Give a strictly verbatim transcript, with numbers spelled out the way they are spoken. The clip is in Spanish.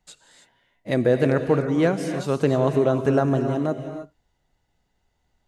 En vez de tener por días, nosotros teníamos durante la mañana